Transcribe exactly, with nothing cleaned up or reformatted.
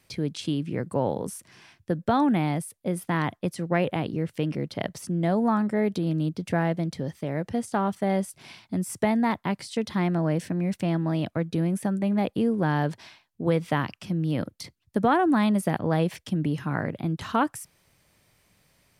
to achieve your goals. The bonus is that it's right at your fingertips. No longer do you need to drive into a therapist's office and spend that extra time away from your family or doing something that you love with that commute. The bottom line is that life can be hard, and talks